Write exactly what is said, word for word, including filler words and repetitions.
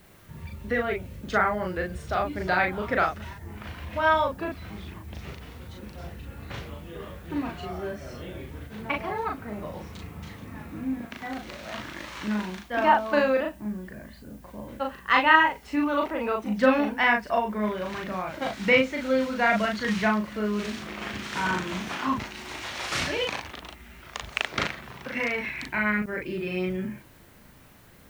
they like drowned and stuff and died. Look it up. Well, good. How much is this? I kind of want Pringles. Mm, I don't do it. No. So, I got food. Oh my gosh, so close. So I got two little Pringles. Don't act all girly. Oh my god. Basically, we got a bunch of junk food. Um. Oh. Okay. Um, we're eating.